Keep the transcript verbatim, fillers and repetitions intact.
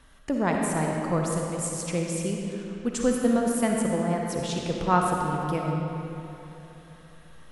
"The right side, of course," said Missus Tracy, which was the most sensible answer she could possibly have given.